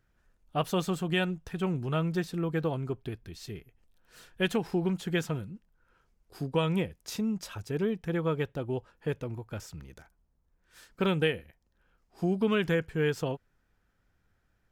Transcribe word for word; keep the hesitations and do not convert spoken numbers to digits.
앞서서 소개한 태종 문항제실록에도 언급됐듯이 애초 후금 측에서는 국왕의 친자제를 데려가겠다고 했던 것 같습니다. 그런데 후금을 대표해서